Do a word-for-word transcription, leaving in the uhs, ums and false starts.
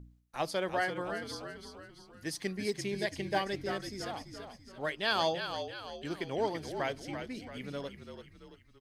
outside of Brian Burns, this can be a team that can dominate the N F C South. Right now, you look at New Orleans, it's probably the team to beat, even though like,